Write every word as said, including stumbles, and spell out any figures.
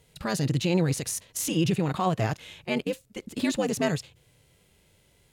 present, the January sixth siege, if you want to call it that. And if th- here's why this matters.